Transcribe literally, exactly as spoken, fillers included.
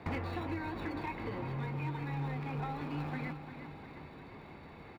It's Toby Rose from Texas. My family and I want to thank all of you for your